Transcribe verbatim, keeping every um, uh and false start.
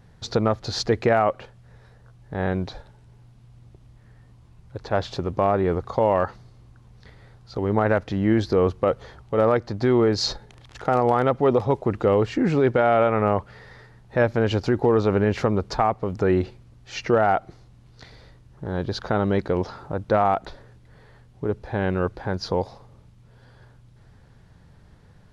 just enough to stick out and attach to the body of the car. So we might have to use those, but what I like to do is kind of line up where the hook would go. It's usually about, I don't know, half an inch or three quarters of an inch from the top of the strap. And I just kind of make a, a dot with a pen or a pencil.